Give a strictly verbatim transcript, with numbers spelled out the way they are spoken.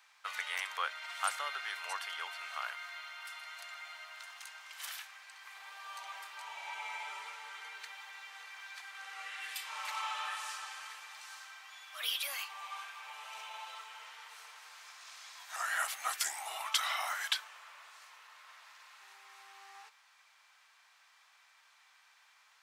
of the game, but I thought there'd be more to Jotunheim. What are you doing? I have nothing more to hide.